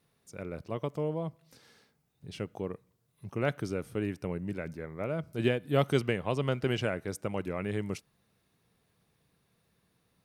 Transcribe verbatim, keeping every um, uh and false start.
ez el lett lakatolva, és akkor, amikor legközelebb felhívtam, hogy mi legyen vele, ugye ja, közben én hazamentem, és elkezdtem agyalni, hogy most